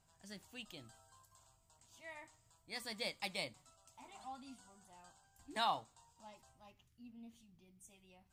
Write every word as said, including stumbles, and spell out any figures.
I said freaking. Sure. Yes, I did. I did. Edit all these words out. No. Like, like, even if you did say the F